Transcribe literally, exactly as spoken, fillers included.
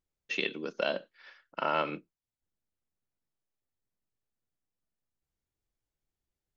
associated with that. Um,